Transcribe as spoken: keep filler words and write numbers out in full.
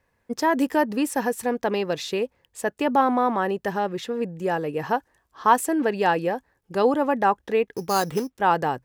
पञ्चाधिक द्विसहस्रं तमे वर्षे सत्यबामा मानितः विश्वविद्यालयः हासन् वर्याय गौरव डॉक्टरेट् उपाधिं प्रादात्।